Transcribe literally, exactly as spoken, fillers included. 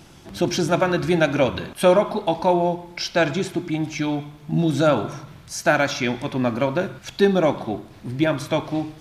Są przyznawane dwie nagrody. Co roku około czterdziestu pięciu muzeów stara się o tę nagrodę. W tym roku w Białymstoku